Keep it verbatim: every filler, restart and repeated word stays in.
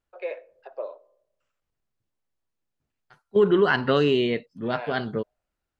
pakai Apple? Aku dulu Android, dulu aku Nah, Android.